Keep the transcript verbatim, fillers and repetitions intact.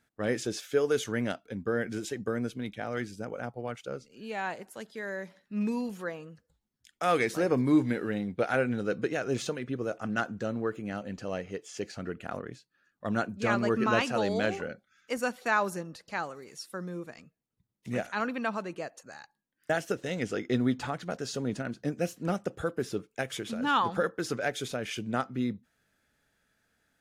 right? It says fill this ring up and burn. Does it say burn this many calories? Is that what Apple Watch does? Yeah, it's like your move ring. Okay, so like, they have a movement ring, but I don't know that. But yeah, there's so many people that I'm not done working out until I hit six hundred calories, or I'm not done yeah, like working. That's how they measure it. Is a thousand calories for moving. Like, yeah, I don't even know how they get to that. That's the thing is like, and we talked about this so many times, and that's not the purpose of exercise. No. The purpose of exercise should not be